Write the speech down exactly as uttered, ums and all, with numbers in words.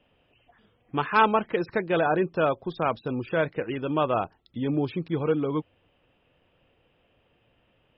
maxaa marka iska galay arrinta ku saabsan mushaarka ciidamada iyo mooshinkii hore looga